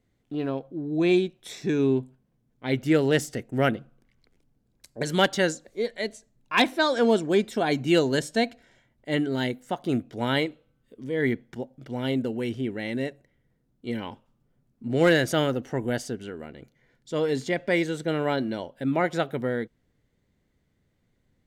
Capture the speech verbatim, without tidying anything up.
you know, way too idealistic running. As much as it, it's, I felt it was way too idealistic and like fucking blind, very bl- blind the way he ran it, you know, more than some of the progressives are running. So is Jeff Bezos going to run? No. And Mark Zuckerberg,